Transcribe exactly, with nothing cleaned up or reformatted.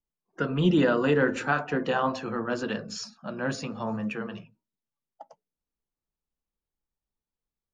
The media later tracked her down to her residence, a nursing home in Germany.